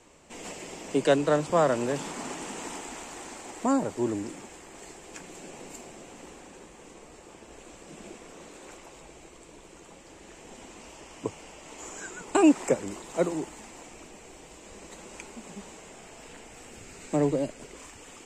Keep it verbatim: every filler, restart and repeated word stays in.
Ikan transparan guys. Marah gulung. Angkat. Aduh. Marah kayak